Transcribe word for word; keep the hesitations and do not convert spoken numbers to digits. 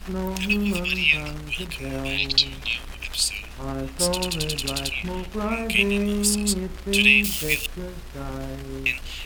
No human can tell. I saw red light smoke rising, it seems that the sky